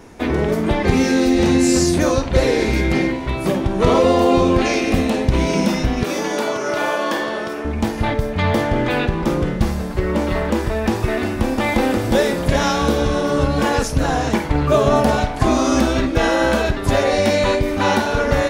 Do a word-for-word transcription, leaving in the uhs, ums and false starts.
Kiss your baby from rolling in your arms. Lay down last night, but I could not take my rest.